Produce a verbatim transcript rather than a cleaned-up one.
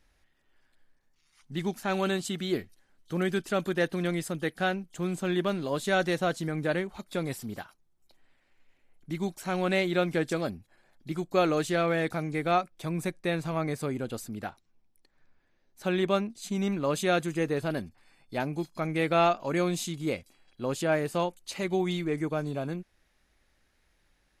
미국 상원은 십이일 도널드 트럼프 대통령이 선택한 존 설리번 러시아 대사 지명자를 확정했습니다. 미국 상원의 이런 결정은 미국과 러시아와의 관계가 경색된 상황에서 이뤄졌습니다. 설리번 신임 러시아 주재 대사는 양국 관계가 어려운 시기에 러시아에서 최고위 외교관이라는